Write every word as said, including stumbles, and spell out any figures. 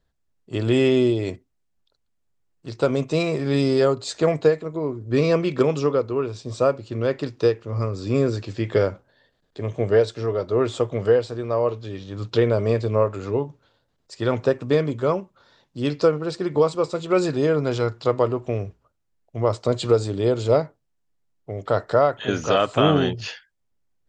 Ele, ele também tem, ele é, diz que é um técnico bem amigão dos jogadores, assim, sabe? Que não é aquele técnico ranzinza que fica, que não conversa com os jogadores, só conversa ali na hora de, de- do treinamento e na hora do jogo. Diz que ele é um técnico bem amigão e ele também parece que ele gosta bastante de brasileiro, né? Já trabalhou com, com bastante brasileiro já, com o Kaká, com o Cafu. Exatamente.